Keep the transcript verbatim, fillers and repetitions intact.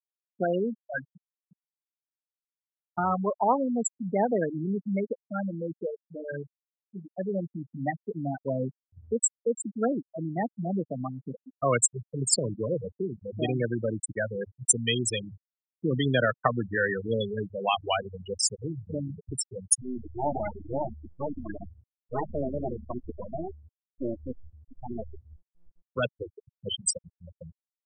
Praise God. Um, we're all in this together, and we need to make it fun and make it where everyone can connect in that way. It's it's great. I mean, that's wonderful, Monica. Oh, it's it's so enjoyable too. Yeah. Getting everybody together, it's amazing. You know, being that our coverage area really is a lot wider than just Celine. It's good. It's all wider. Yeah, it's all wider. Last time I went out of bunch of that, it's kind of breathtaking, I should say.